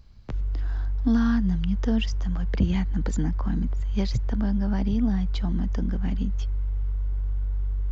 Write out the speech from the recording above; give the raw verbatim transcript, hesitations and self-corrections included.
Ладно, мне тоже с тобой приятно познакомиться. Я же с тобой говорила, о чем это говорить.